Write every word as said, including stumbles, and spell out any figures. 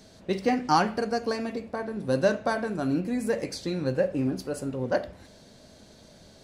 which can alter the climatic patterns, weather patterns, and increase the extreme weather events present over that